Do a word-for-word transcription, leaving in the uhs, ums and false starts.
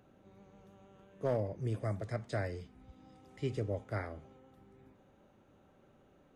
ก็มีความประทับใจที่จะบอกกล่าว